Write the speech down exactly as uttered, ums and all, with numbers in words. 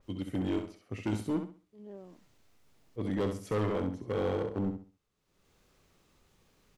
so definiert. Verstehst du? Ja. Also die ganze Zellwand. Äh, und